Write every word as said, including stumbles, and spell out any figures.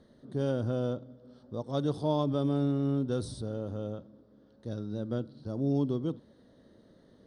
كاها وقد خاب من دساها كذبت ثمود بالطغواها